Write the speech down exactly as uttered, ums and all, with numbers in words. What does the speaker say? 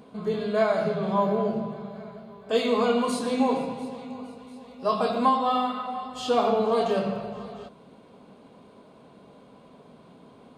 بالله الغرور. أيها المسلمون، لقد مضى شهر رجب